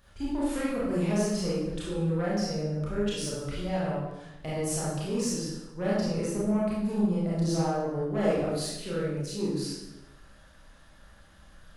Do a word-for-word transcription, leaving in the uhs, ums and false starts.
People frequently hesitate between the renting and the purchase of a piano, and in some cases, renting is the more convenient and desirable way of securing its use.